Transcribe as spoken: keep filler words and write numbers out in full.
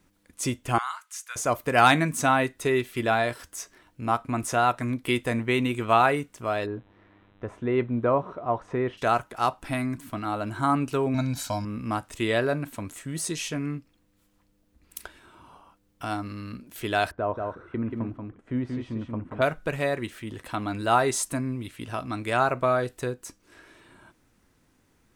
Zitat, das auf der einen Seite vielleicht, mag man sagen, geht ein wenig weit, weil das Leben doch auch sehr stark abhängt von allen Handlungen, vom Materiellen, vom Physischen, ähm, vielleicht auch, auch eben vom, vom Physischen, vom Körper her, wie viel kann man leisten, wie viel hat man gearbeitet.